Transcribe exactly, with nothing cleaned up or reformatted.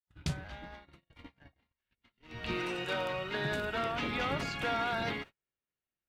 Take it or live it on your stride.